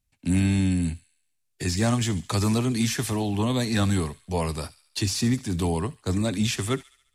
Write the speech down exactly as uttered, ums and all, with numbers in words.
Hmm. Ezgi Hanımcığım, kadınların iyi şoför olduğuna ben inanıyorum bu arada. Kesinlikle doğru. Kadınlar iyi şoför